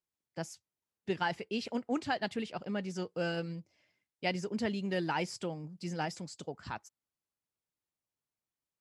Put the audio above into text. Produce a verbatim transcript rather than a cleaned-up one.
Das begreife ich. Und, und halt natürlich auch immer diese, ähm, ja, diese unterliegende Leistung, diesen Leistungsdruck hat.